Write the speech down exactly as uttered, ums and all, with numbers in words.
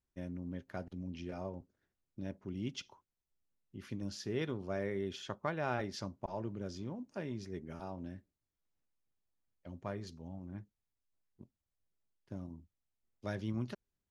é, no mercado mundial, né, político e financeiro, vai chacoalhar. E São Paulo, o Brasil, é um país legal, né? É um país bom, né? Então, vai vir muita